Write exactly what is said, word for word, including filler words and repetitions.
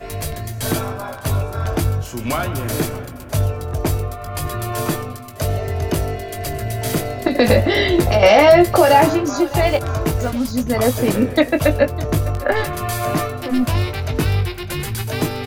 É, coragens diferentes, vamos dizer assim.